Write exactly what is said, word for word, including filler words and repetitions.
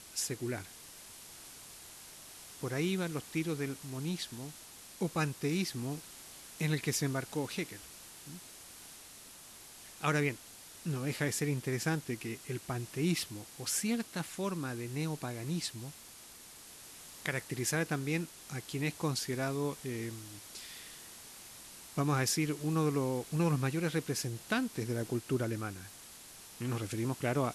secular. Por ahí van los tiros del monismo o panteísmo en el que se embarcó Haeckel. Ahora bien, no deja de ser interesante que el panteísmo o cierta forma de neopaganismo caracterizara también a quien es considerado, eh, vamos a decir, uno de, los, uno de los mayores representantes de la cultura alemana. Y nos referimos, claro, a,